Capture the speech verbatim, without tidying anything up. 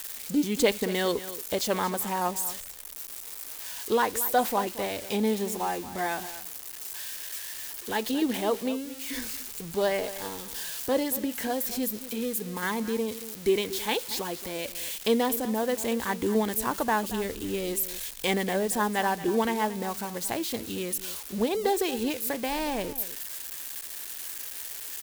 Did you check the milk at your mama's house? Like, stuff like that. And it's just like, bruh, like, can you help me? but um, but it's because his his mind didn't didn't change like that. And that's another thing I do want to talk about here is, and another time that I do want to have a male conversation is, when does it hit for dads?